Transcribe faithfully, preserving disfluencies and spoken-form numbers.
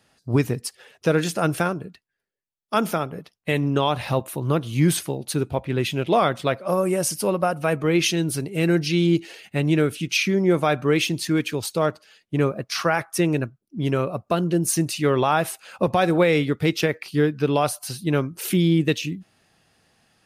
with it that are just unfounded, unfounded and not helpful, not useful to the population at large. Like, oh yes, it's all about vibrations and energy. And, you know, if you tune your vibration to it, you'll start, you know, attracting and, you know, abundance into your life. Oh, by the way, your paycheck, your, the last, you know, fee that you,